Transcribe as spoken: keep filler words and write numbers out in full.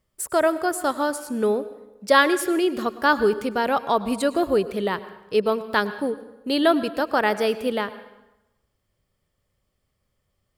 ସ୍କରଙ୍କ ସହ ସ୍ନୋ ଜାଣିଶୁଣି ଧକ୍କା ହୋଇଥିବାର ଅଭିଯୋଗ ହୋଇଥିଲା ଏବଂ ତାଙ୍କୁ ନିଲମ୍ବିତ କରାଯାଇଥିଲା ।